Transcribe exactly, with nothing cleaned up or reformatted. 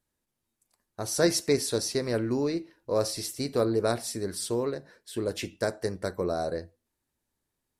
Assai spesso assieme a lui ho assistito al levarsi del sole sulla città tentacolare.